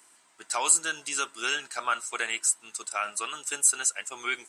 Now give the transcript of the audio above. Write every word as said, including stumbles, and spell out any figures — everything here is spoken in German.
Mit Tausenden dieser Brillen kann man vor der nächsten totalen Sonnenfinsternis ein Vermögen